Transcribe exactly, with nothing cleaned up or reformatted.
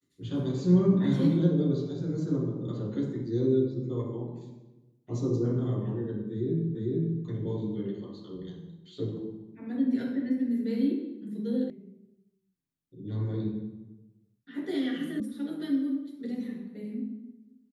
مش عارف، بحس إن هو يعني ماشي. عامل حلو أوي، بس بحس الناس لما تبقى ساركاستيك زيادة، بالذات لو الموقف حصل زنقة أو حاجة جدية جدية، ممكن يبوظ الدنيا خالص أوي يعني يفصلها. عامة دي اكتر ناس بالنسبة لي مفضلة. اللي هم إيه؟ حتى يعني حاسة بس خلاص بقى المود بنضحك، فاهم؟